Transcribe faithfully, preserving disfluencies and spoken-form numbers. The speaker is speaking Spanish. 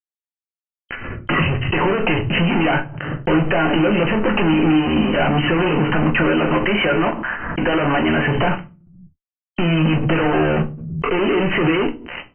Te juro que sí, mira, ahorita, y lo, lo sé porque mi, mi, a mi suegro le gusta mucho ver las noticias, ¿no? Y todas las mañanas está. Y, pero él, él se ve